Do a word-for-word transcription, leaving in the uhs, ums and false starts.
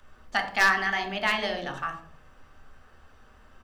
จัดการอะไรไม่ได้เลยเหรอคะ